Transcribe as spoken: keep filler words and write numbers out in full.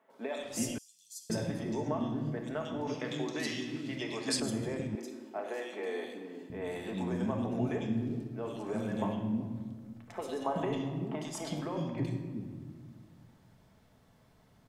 L'air l'Atlético Goma, maintenant pour imposer une négociation directe avec euh, euh, le gouvernement congolais, notre gouvernement, il faut se demander qu'est-ce qui bloque